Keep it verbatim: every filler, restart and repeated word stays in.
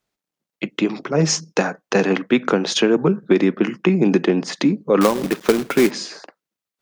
It implies that there will be considerable variability in the density along different rays.